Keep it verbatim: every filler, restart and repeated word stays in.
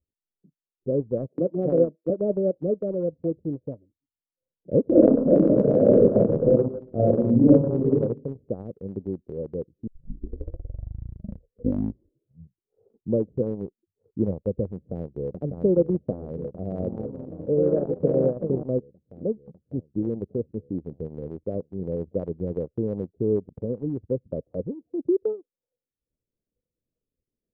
So Beth, right now they're up, right now they're up, right now they're up fourteen seven. Okay. Um, you have some shot in the group there, but Mike saying, you know, that doesn't sound good. I'm sure they'll be fine. Um, Mike, Mike's just doing the Christmas season thing there. We've got, you know, we've got a younger family, kids. Apparently, you're supposed to buy presents for people.